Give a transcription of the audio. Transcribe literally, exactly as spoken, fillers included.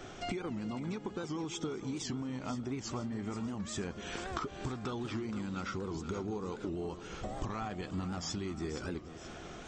Первыми, но мне показалось, что если мы, Андрей, с вами вернемся к продолжению нашего разговора о праве на наследие Александра